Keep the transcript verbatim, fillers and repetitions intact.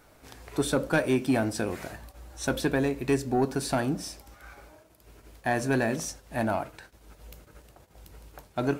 तो सबका एक ही आंसर होता है। सबसे पहले it is both science as well as an art. अगर